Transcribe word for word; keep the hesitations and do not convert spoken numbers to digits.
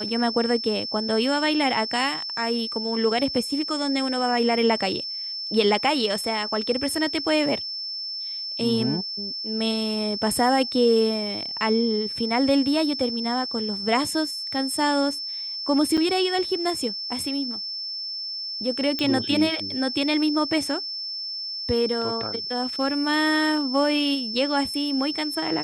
yo me acuerdo que cuando iba a bailar acá hay como un lugar específico donde uno va a bailar en la calle. Y en la calle, o sea, cualquier persona te puede ver. Em, Ujú. Me pasaba que al final del día yo terminaba con los brazos cansados, como si hubiera ido al gimnasio, así mismo. Yo creo que no tiene, Durísimo. no tiene el mismo peso, pero de Total. todas formas voy, llego así muy cansada a la